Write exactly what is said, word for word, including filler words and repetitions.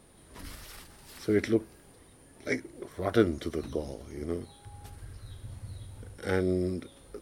So it looked like rotten to the core, you know. And